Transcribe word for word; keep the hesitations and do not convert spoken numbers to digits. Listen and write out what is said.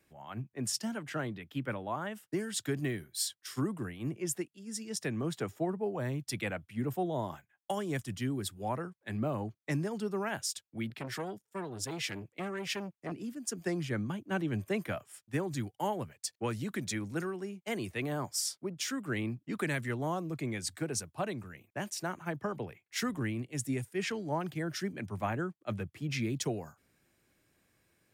on, instead of trying to keep it alive, there's good news. TruGreen is the easiest and most affordable way to get a beautiful lawn. All you have to do is water and mow, and they'll do the rest. Weed control, fertilization, aeration, and even some things you might not even think of. They'll do all of it, while you can do literally anything else. With TruGreen, you can have your lawn looking as good as a putting green. That's not hyperbole. TruGreen is the official lawn care treatment provider of the P G A Tour.